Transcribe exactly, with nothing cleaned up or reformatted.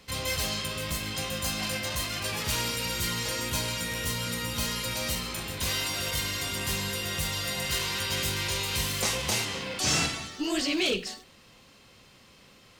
Musimix.